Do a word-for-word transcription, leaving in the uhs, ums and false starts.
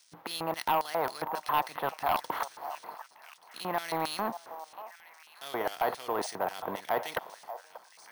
being in L A with a package of pills. You know what I mean? Oh yeah, I totally see that happening. I think